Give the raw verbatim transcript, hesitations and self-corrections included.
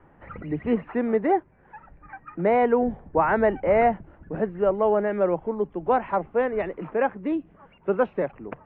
اللي فيه السم ده ماله وعمل ايه، وحسبي الله ونعم الوكيل التجار حرفيا يعني الفراخ دي متقدرش تاكله.